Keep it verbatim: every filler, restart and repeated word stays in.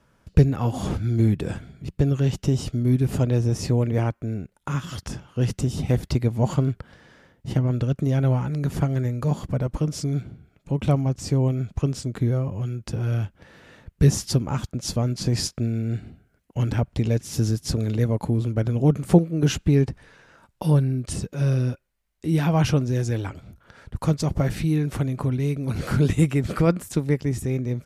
Bin auch müde. Ich bin richtig müde von der Session. Wir hatten acht richtig heftige Wochen. Ich habe am dritten Januar angefangen in Goch bei der Prinzenproklamation, Prinzenkür und äh, bis zum achtundzwanzigsten und habe die letzte Sitzung in Leverkusen bei den Roten Funken gespielt und äh, ja, war schon sehr, sehr lang. Du konntest auch bei vielen von den Kollegen und Kolleginnen konntest du wirklich sehen, dem